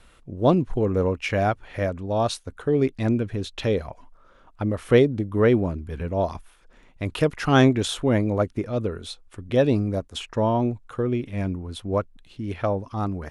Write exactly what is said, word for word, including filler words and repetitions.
One poor little chap had lost the curly end of his tail. I'm afraid the gray one bit it off, and kept trying to swing like the others, forgetting that the strong curly end was what he held on with.